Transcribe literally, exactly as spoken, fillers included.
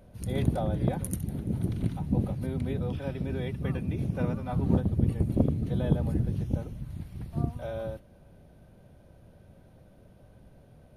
Eight కావాలి. ఒక మీరు మీరు ఒకసారి మీరు ఎయిట్ పెట్టండి, తర్వాత నాకు కూడా చూపించండి ఎలా ఎలా మానిటర్ చేస్తారు.